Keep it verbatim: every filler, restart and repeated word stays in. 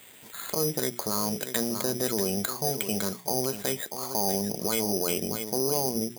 Solitary clown entered the ring honking an oversized horn while waiting for Lonely.